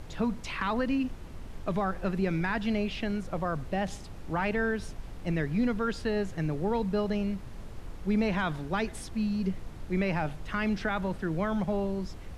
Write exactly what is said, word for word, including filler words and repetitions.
totality of our of the imaginations of our best writers and their universes and the world building. We may have light speed, we may have time travel through wormholes,